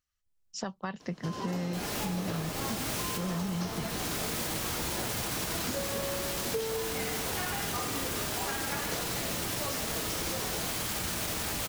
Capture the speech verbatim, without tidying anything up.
Esa parte creo que es